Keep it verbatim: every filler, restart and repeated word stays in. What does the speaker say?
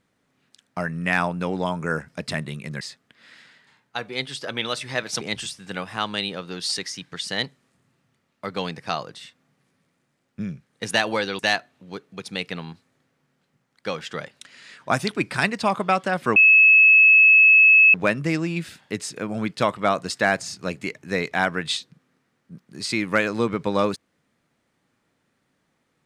are now no longer attending in their. I'd be interested. I mean, unless you have it, so interested to know how many of those sixty percent are going to college. Hmm. Is that where they're that what, what's making them go astray? Well, I think we kind of talk about that for when they leave. It's when we talk about the stats, like the they average. See right a little bit below.